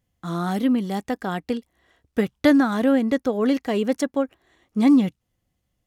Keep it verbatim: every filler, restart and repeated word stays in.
ആരുമില്ലാത്ത കാട്ടിൽ പെട്ടെന്ന് ആരോ എൻറെ തോളിൽ കൈ വെച്ചപ്പോൾ ഞാൻ ഞെ